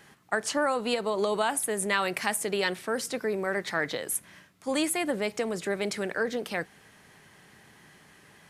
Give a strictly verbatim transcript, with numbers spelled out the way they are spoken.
Arturo Villalobos is now in custody on first-degree murder charges. Police say the victim was driven to an urgent care